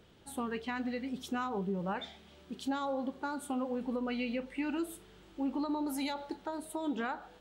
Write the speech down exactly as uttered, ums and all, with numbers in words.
Sonra kendileri ikna oluyorlar. İkna olduktan sonra uygulamayı yapıyoruz. Uygulamamızı yaptıktan sonra